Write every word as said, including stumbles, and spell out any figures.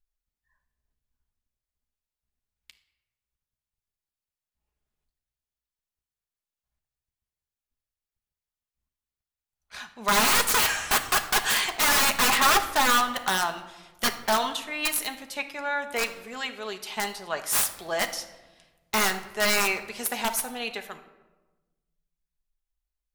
Right? And I, I have found um, that elm trees in particular, they really, really tend to like split, and they, because they have so many different